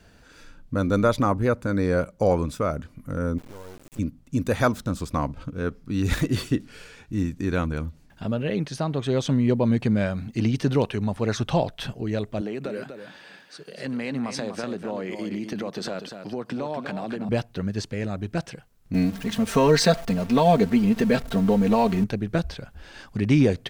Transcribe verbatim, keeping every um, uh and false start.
Men den där snabbheten är avundsvärd. In, inte hälften så snabb i, i, i, i den delen. Ja, men det är intressant också. Jag som jobbar mycket med elitidrott, hur man får resultat och hjälpa ledare. En mening man säger väldigt bra i elitidrott är så här att vårt lag kan aldrig bli bättre om inte spelarna blir bättre. Mm. Det är liksom en förutsättning att laget blir inte bättre om de i laget inte blir bättre. Och det är det jag